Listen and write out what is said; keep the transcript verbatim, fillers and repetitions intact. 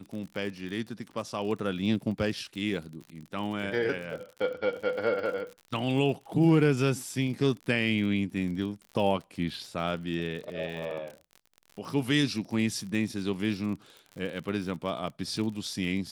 com o pé direito e tem que passar outra linha com o pé esquerdo. Então é, é... são loucuras assim que eu tenho, entendeu? Toques, sabe? É, é... Porque eu vejo coincidências, eu vejo, é, é, por exemplo, a, a pseudociência